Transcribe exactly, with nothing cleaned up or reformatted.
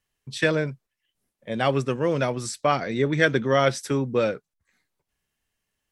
chilling, and that was the room. That was the spot. Yeah, we had the garage too, but